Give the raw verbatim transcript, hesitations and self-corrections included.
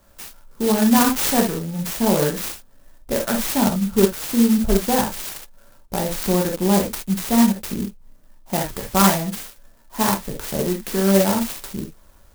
who are not treasuring in cellars. There are some who, if seen possessed by a sort of light insanity, half defiance, half excited curiosity,